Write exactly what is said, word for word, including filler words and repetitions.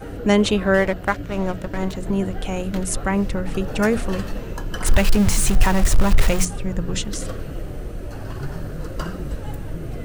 Then she heard a crackling of the branches near the cave and sprang to her feet joyfully, expecting to see Cannock's black face through the bushes.